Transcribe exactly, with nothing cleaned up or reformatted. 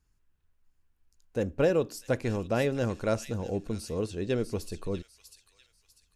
ten prerod z takého naivného, krásneho open source, že ideme proste kodiť